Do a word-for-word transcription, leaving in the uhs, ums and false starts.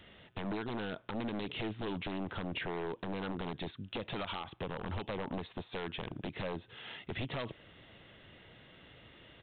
and we're gonna I'm gonna make his little dream come true, and then I'm gonna just get to the hospital and hope I don't miss the surgeon, because if he tells